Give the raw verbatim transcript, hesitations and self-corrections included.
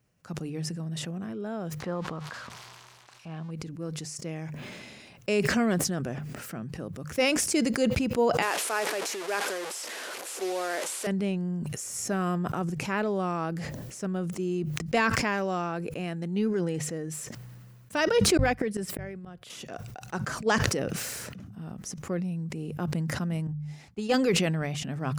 a couple of years ago on the show, and I love Pillbook. And we did We'll Just Stare, a current number from Pillbook. Thanks to the good people at five five two Records for sending some of the catalog, some of the, the back catalog and the new releases. five by two Records is very much a, a collective uh, supporting the up-and-coming, the younger generation of rock